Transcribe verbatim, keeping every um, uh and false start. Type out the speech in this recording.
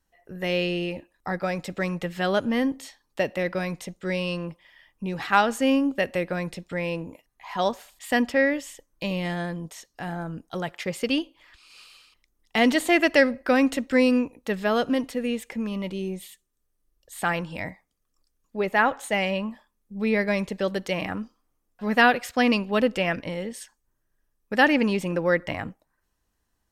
they are going to bring development, that they're going to bring new housing, that they're going to bring health centers and um, electricity. And just say that they're going to bring development to these communities, sign here. Without saying, we are going to build a dam, without explaining what a dam is, without even using the word dam.